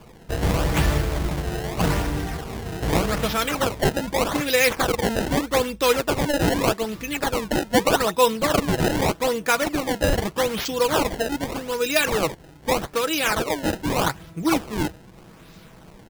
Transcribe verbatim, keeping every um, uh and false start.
Por nuestros amigos que hacen posible esta reconversión con Toyota, con Herrera, con Clínica con Cupano, con Dormo, con Cabello Motor, con Surogar, servicios inmobiliarios, postoría, reconversión, wifi,